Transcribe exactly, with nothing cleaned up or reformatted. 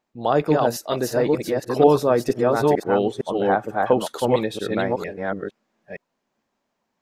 Michael ja, has undertaken quasi-diplomatic roles on behalf of post-communist Romania.